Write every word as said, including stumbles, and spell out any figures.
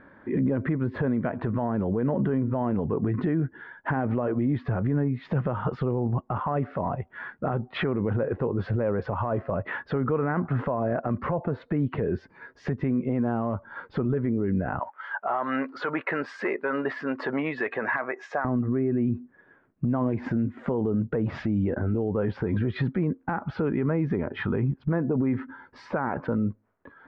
You know, people are turning back to vinyl. We're not doing vinyl, but we do have, like we used to have, you know, you used to have a sort of a, a hi-fi. Our children were, thought this hilarious, a hi-fi. So we've got an amplifier and proper speakers sitting in our sort of living room now. Um, so we can sit and listen to music and have it sound really nice and full and bassy and all those things, which has been absolutely amazing, actually. It's meant that we've sat and